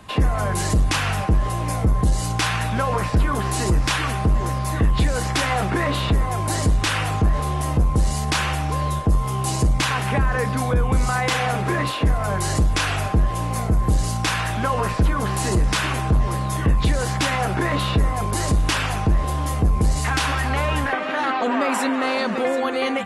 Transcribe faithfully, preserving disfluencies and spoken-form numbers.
No excuses, just ambition. I gotta do it with my ambition. No excuses, just ambition. Have my name. Amazing man, born in the